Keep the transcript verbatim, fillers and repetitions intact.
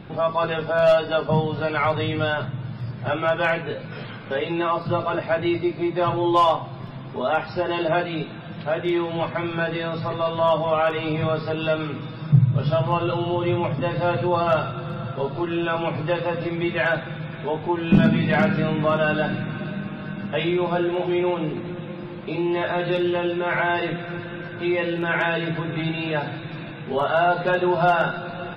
فقد فاز فوزا عظيما. أما بعد، فإن أصدق الحديث كتاب الله، وأحسن الهدي هدي محمد صلى الله عليه وسلم، وشر الأمور محدثاتها، وكل محدثة بدعة، وكل بدعة ضلالة. أيها المؤمنون، إن أجل المعارف هي المعارف الدينية، وآكدها